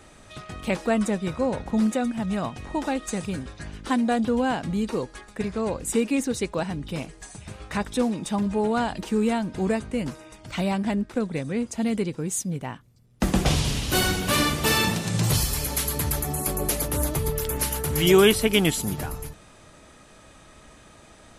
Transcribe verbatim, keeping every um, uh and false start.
객관적이고 공정하며 포괄적인 한반도와 미국 그리고 세계 소식과 함께 각종 정보와 교양, 오락 등 다양한 프로그램을 전해드리고 있습니다. 브이오에이 세계뉴스입니다.